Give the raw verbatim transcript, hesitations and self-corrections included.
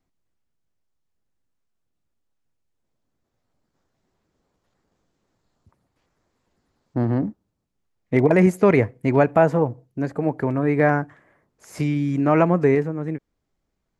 Ujú. Igual es historia, igual pasó. No es como que uno diga, si no hablamos de eso, no significa.